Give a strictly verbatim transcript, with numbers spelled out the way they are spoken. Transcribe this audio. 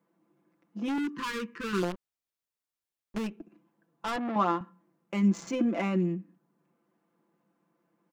Liu Thai Ker, Rick, Anwar, and Sim Ann.